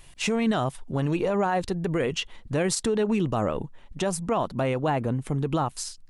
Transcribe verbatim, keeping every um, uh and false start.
Sure enough, when we arrived at the bridge, there stood a wheelbarrow, just brought by a wagon from the bluffs.